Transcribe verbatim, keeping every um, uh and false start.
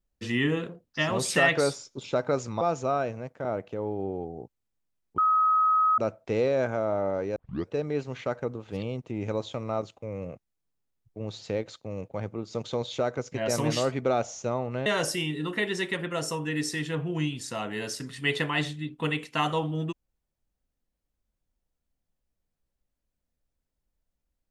é São o os sexo. chakras, os chakras basais, né, cara? Que é o, o da terra e até mesmo o chakra do ventre, relacionados com, com o sexo, com, com a reprodução, que são os chakras que É, têm a são menor os- vibração, né? é, assim, não quer dizer que a vibração dele seja ruim, sabe? É simplesmente é mais de- conectado ao mundo